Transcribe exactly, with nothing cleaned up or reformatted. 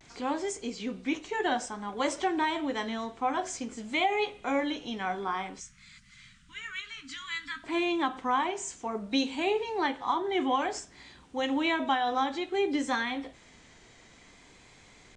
Sclerosis is ubiquitous on a Western diet with animal products since very early in our lives. We really do end up paying a price for behaving like omnivores when we are biologically designed